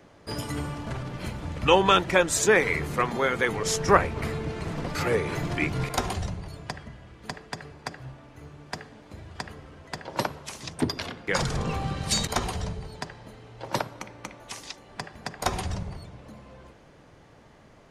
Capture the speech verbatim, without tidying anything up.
No man can say from where they will strike. Pray, be careful.